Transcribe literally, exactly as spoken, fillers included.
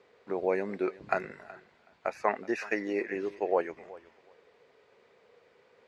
le royaume de Han, afin d'effrayer les autres royaumes.